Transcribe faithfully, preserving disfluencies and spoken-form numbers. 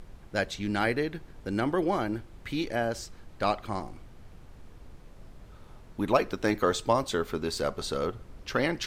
That's United, the number one, P S dot com. We'd like to thank our sponsor for this episode, Tran